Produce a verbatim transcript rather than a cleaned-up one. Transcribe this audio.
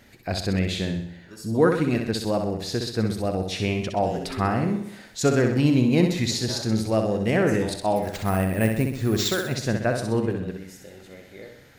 estimation, working at this level of systems level change all the time. So they're leaning into systems level narratives all the time. And I think to a certain extent, that's a little bit of the